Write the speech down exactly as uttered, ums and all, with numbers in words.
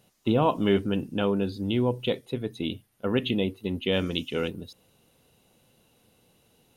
The art movement known as New Objectivity originated in Germany during this time.